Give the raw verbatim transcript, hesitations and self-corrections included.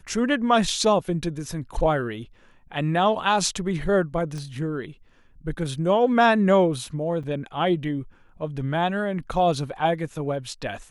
obtruded myself into this inquiry, and now ask to be heard by this jury, because no man knows more than I do of the manner and cause of Agatha Webb's death.